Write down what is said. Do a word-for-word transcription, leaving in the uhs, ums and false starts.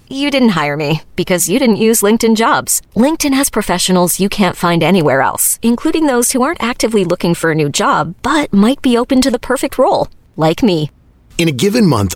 You didn't hire me because you didn't use LinkedIn Jobs. LinkedIn has professionals you can't find anywhere else, including those who aren't actively looking for a new job, but might be open to the perfect role, like me. In a given month,